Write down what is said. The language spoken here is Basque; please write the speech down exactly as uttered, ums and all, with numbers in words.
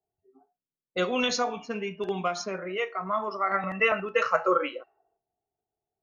Egun ezagutzen ditugun baserriek hamabosgarren mendean dute jatorria.